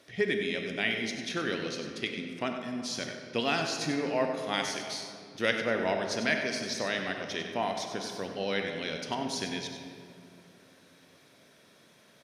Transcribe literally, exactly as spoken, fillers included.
epitome of the nineties materialism taking front and center. The last two are classics. Directed by Robert Zemeckis and starring Michael J. Fox, Christopher Lloyd, and Lea Thompson, is